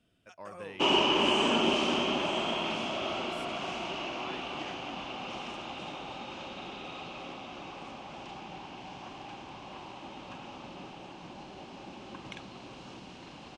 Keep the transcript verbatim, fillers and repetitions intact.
Are they?